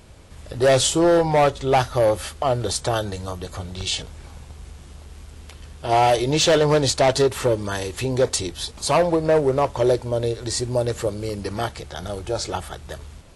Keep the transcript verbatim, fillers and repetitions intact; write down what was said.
There's so much lack of understanding of the condition. Uh, initially, when it started from my fingertips, some women will not collect money, receive money from me in the market, and I will just laugh at them.